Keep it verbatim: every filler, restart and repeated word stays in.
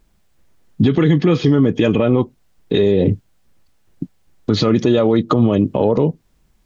Yo, por ejemplo, sí me metí al rango, eh, pues ahorita ya voy como en oro,